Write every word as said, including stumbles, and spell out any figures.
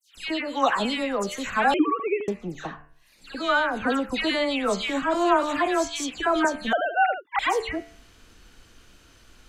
그리고 안경이 없이 바람이 있습니다. 그냥 별로 좋게 되는 일 없이 하루하루 하루 없이 시간만 지나